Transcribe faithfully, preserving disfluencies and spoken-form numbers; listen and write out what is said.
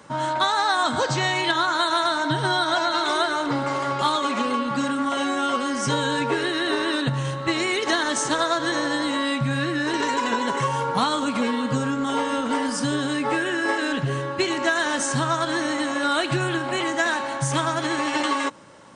Ah ceylanım, al gül kırmızı gül, bir de sarı gül. Al gül kırmızı gül, bir de sarı gül, bir de sarı